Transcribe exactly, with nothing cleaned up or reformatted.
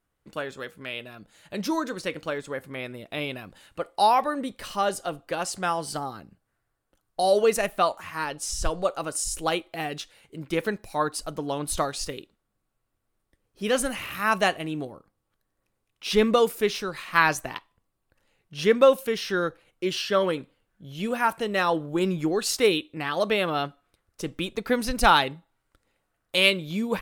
players away from A and M. And Georgia was taking players away from A and M. But Auburn, because of Gus Malzahn, always I felt had somewhat of a slight edge in different parts of the Lone Star State. He doesn't have that anymore. Jimbo Fisher has that. Jimbo Fisher is showing you have to now win your state in Alabama to beat the Crimson Tide, and you